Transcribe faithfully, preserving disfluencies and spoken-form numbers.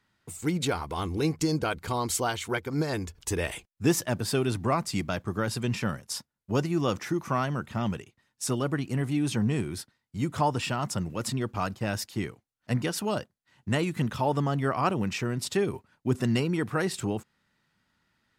Free job on linkedin.com slash recommend today. This episode is brought to you by Progressive Insurance. Whether you love true crime or comedy, celebrity interviews or news, you call the shots on what's in your podcast queue. And guess what? Now you can call them on your auto insurance too with the Name Your Price tool.